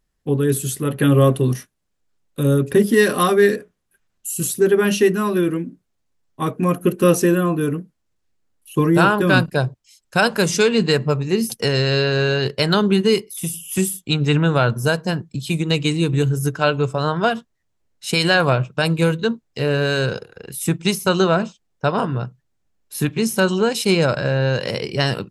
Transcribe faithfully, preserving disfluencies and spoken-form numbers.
Odayı süslerken rahat olur. Ee, peki abi, süsleri ben şeyden alıyorum. Akmar Kırtasiye'den alıyorum. Sorun yok Tamam değil mi? kanka. Kanka şöyle de yapabiliriz. Ee, N on birde süs, süs indirimi vardı. Zaten iki güne geliyor, bir de hızlı kargo falan var. Şeyler var. Ben gördüm. Ee, sürpriz salı var. Tamam mı? Sürpriz salıda şey e, e, yani